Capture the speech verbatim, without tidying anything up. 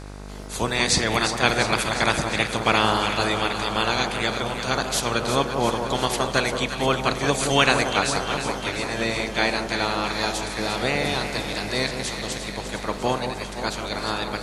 Funes, eh, buenas tardes, Rafael Caraz en directo para Radio Marca Málaga. Quería preguntar sobre todo por cómo afronta el equipo el partido fuera de casa, ¿no? Porque viene de caer ante la Real Sociedad B, ante el Mirandés, que son dos equipos que proponen, en este caso el Granada de